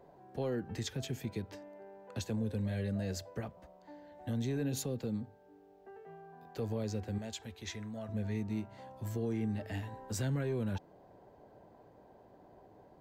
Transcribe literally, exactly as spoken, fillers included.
Por diçka që fiket është e mujtur me rinez prap. Në ngjitjen e sotëm, të vajzat e meqme kishin marrë me veti vojin e zemra jona.